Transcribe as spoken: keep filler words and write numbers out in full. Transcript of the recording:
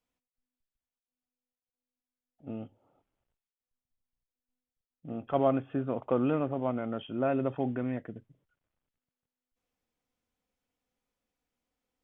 مم. مم. طبعا السيزون كلنا طبعا يعني عشان الاهلي ده فوق الجميع كده.